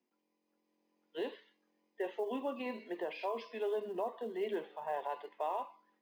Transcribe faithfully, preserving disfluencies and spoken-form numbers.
Riff, der vorübergehend mit der Schauspielerin Lotte Ledl verheiratet war,